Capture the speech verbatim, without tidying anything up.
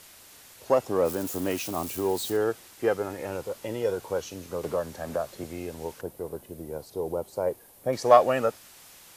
plethora of information on tools here. If you have any other questions, go to garden time dot t v and we'll click over to the uh, Stihl website. Thanks a lot, Wayne. Let's